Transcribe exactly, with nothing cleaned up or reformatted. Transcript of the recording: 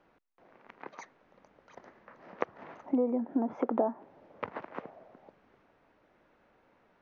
лиля навсегда